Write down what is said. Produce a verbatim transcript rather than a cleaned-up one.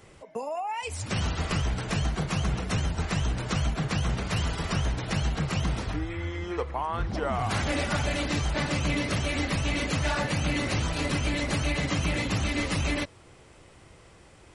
Boys! The Panja.